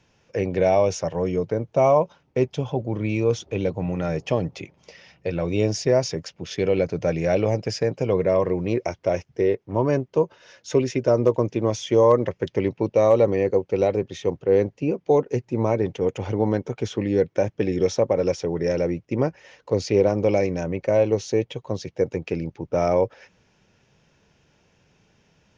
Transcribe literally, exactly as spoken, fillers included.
en grado de desarrollo tentado hechos ocurridos en la comuna de Chonchi. En la audiencia se expusieron la totalidad de los antecedentes logrados reunir hasta este momento, solicitando a continuación respecto al imputado la medida cautelar de prisión preventiva por estimar, entre otros argumentos, que su libertad es peligrosa para la seguridad de la víctima, considerando la dinámica de los hechos consistente en que el imputado